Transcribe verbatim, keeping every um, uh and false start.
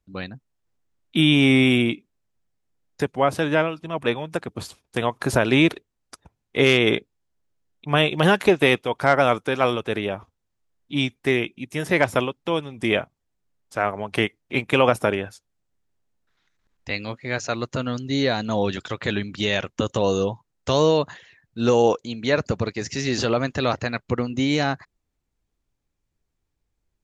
Bueno, Y te puedo hacer ya la última pregunta, que pues tengo que salir. Eh, ima- Imagina que te toca ganarte la lotería y, te, y tienes que gastarlo todo en un día. O sea, como que, ¿en qué lo gastarías? tengo que gastarlo todo en un día. No, yo creo que lo invierto todo. Todo lo invierto, porque es que si solamente lo vas a tener por un día,